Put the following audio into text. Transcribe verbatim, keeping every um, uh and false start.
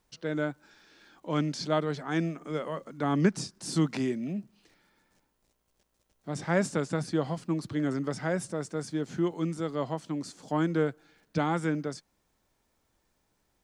Stelle und lade euch ein, da mitzugehen. Was heißt das, dass wir Hoffnungsbringer sind? Was heißt das, dass wir für unsere Hoffnungsfreunde da sind, dass